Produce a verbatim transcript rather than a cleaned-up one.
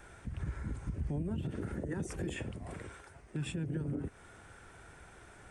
Onlar yaz kış yaşayabiliyorlar.